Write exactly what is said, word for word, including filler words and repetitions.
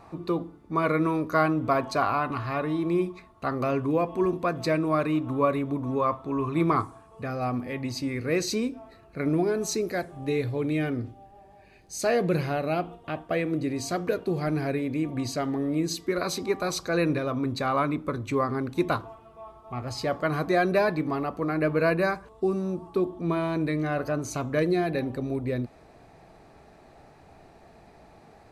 untuk merenungkan bacaan hari ini tanggal dua puluh empat Januari dua ribu dua puluh lima dalam edisi Resi Renungan Singkat Dehonian. Saya berharap apa yang menjadi sabda Tuhan hari ini bisa menginspirasi kita sekalian dalam menjalani perjuangan kita. Maka siapkan hati Anda dimanapun Anda berada untuk mendengarkan sabdanya dan kemudian